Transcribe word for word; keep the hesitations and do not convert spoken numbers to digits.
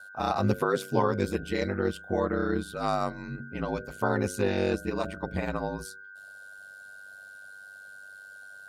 Uh, on the first floor, there's a janitor's quarters, um, you know, with the furnaces, the electrical panels.